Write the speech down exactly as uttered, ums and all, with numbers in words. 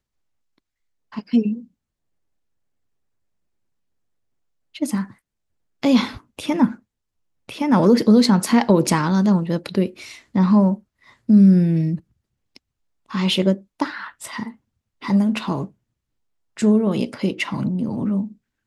还可以，这咋？哎呀，天呐，天呐，我都我都想猜偶夹了，但我觉得不对。然后，嗯，它还是个大菜，还能炒猪肉，也可以炒牛肉。